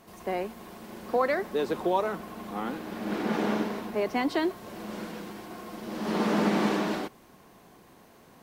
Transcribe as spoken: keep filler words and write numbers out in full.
Stay. Quarter. There's a quarter. All right. Pay attention.